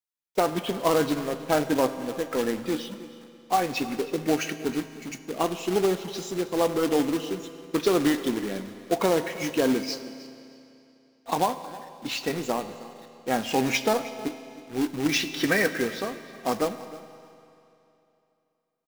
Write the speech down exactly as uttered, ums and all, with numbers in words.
Sen bütün aracınla, tertibatınla tekrar oraya gidiyorsun. Aynı şekilde o boşlukta bir küçük bir... Abi sulu boya fırçasıyla falan böyle doldurursunuz. Fırça da büyük gelir yani. O kadar küçücük yerleriz. Ama iş temiz abi. Yani sonuçta bu, bu işi kime yapıyorsa adam